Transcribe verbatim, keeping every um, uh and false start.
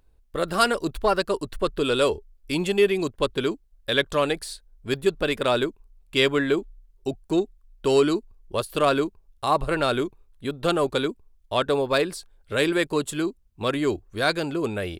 ప్రధాన ఉత్పాదక ఉత్పత్తులలో ఇంజనీరింగ్ ఉత్పత్తులు, ఎలక్ట్రానిక్స్, విద్యుత్ పరికరాలు, కేబుళ్లు, ఉక్కు, తోలు, వస్త్రాలు, ఆభరణాలు, యుద్ధనౌకలు, ఆటోమొబైల్స్, రైల్వే కోచ్లు మరియు వ్యాగన్లు ఉన్నాయి.